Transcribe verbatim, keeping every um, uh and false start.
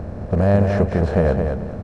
The man shook his head.